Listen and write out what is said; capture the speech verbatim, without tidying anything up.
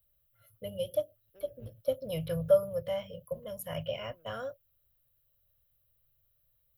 Mình nghĩ chắc chắc chắc nhiều trường tư người ta hiện cũng đang xài cái app đó.